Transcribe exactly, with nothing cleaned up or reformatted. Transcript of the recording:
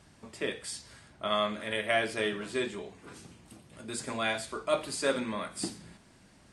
ticks, um, and it has a residual. This can last for up to seven months.